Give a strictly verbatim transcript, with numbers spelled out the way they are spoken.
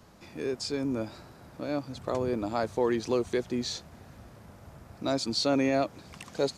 It's in the, well, it's probably in the high forties, low fifties. Nice and sunny out.